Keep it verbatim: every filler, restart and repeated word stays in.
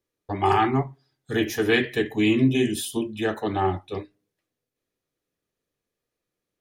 Romano ricevette quindi il suddiaconato.